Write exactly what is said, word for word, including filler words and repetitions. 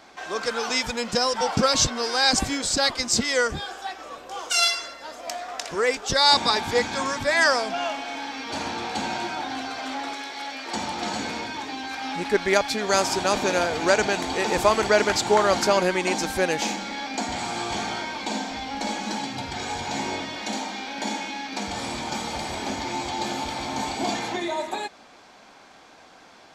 Looking to leave an indelible impression in the last few seconds here. Great job by Victor Rivera. He could be up two rounds to nothing. Uh, Reddeman, if I'm in Reddeman's corner, I'm telling him he needs a finish.